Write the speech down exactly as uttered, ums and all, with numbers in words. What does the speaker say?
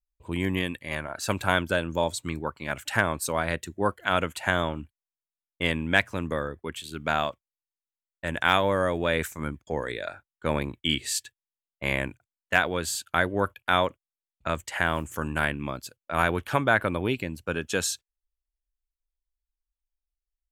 union, and uh, sometimes that involves me working out of town. So I had to work out of town in Mecklenburg, which is about an hour away from Emporia going east. And that was, I worked out of town for nine months. I would come back on the weekends, but it just,